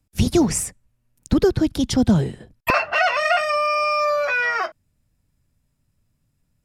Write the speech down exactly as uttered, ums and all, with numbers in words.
Figyusz, tudod, hogy kicsoda ő?